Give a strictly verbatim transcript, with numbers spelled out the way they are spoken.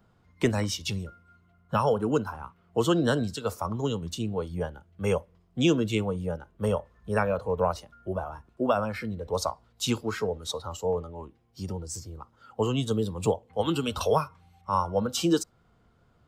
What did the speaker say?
跟他一起经营。然后我就问他呀，我说你那你这个房东有没有经营过医院呢？没有。你有没有经营过医院呢？没有。你大概要投入多少钱？五百万。五百万是你的多少？几乎是我们手上所有能够移动的资金了。我说你准备怎么做？我们准备投啊啊，我们亲自